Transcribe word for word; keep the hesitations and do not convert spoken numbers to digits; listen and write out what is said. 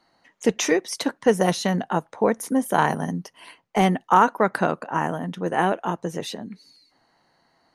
The troops took possession of Portsmouth Island and Ocracoke Island without opposition.